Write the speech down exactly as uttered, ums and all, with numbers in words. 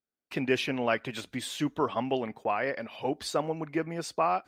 condition like to just be super humble and quiet and hope someone would give me a spot.